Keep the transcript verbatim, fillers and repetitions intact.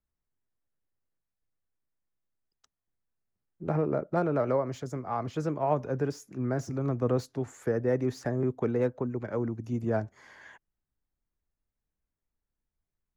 لا لا لا لا لا لا لا، مش لازم آه، مش لازم اقعد ادرس الماس اللي انا درسته في اعدادي والثانوي والكليه كله من اول وجديد يعني.